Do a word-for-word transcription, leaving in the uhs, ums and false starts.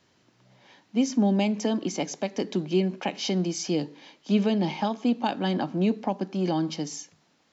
This momentum is expected to gain traction this year given a healthy pipeline of new property launches.